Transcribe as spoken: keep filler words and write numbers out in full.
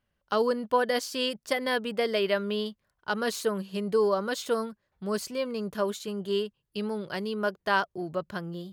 ꯑꯎꯟꯄꯣꯠ ꯑꯁꯤ ꯆꯠꯅꯕꯤꯗ ꯂꯩꯔꯝꯃꯤ ꯑꯃꯁꯨꯡ ꯍꯤꯟꯗꯨ ꯑꯃꯁꯨꯡ ꯃꯨꯁꯂꯤꯝ ꯅꯤꯡꯊꯧꯁꯤꯡꯒꯤ ꯏꯃꯨꯡ ꯑꯅꯤꯃꯛꯇ ꯎꯕ ꯐꯪꯏ꯫